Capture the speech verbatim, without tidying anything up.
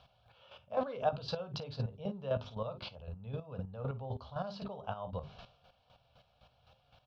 Every episode takes an in-depth look at a new and notable classical album.